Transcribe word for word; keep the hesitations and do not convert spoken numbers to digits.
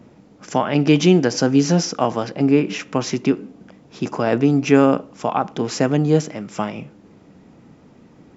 for engaging the services of a underage prostitute he could have been jailed for up to seven years and fined